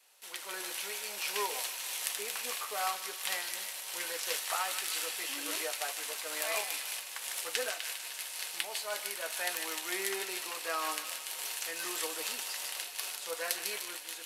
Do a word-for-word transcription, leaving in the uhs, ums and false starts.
We call it the three-inch rule. If you crowd your pen with, let's say, five pieces of fish, mm-hmm. it will be a five people coming out. Right. But then, uh, most likely that pen will really go down and lose all the heat. So that heat will